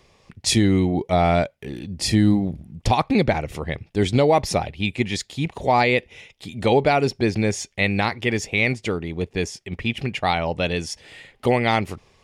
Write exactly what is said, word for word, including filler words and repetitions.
to uh, to talking about it for him. There's no upside. He could just keep quiet, keep, go about his business, and not get his hands dirty with this impeachment trial that is going on for